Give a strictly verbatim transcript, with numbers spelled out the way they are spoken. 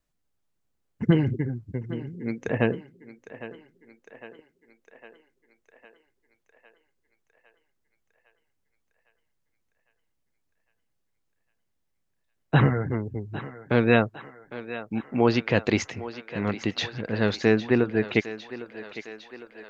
O sea, m- música triste, mejor dicho. O sea, ustedes de los de que